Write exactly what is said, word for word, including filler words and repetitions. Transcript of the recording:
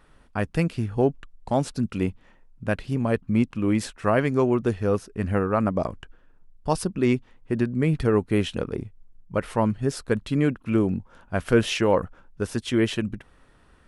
I think he hoped constantly that he might meet Louise driving over the hills in her runabout. Possibly he did meet her occasionally, but from his continued gloom I felt sure the situation between